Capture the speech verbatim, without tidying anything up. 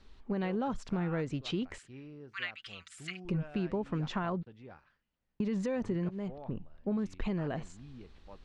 When I lost my rosy cheeks, when I became sick and feeble from child, he deserted and left me, almost penniless.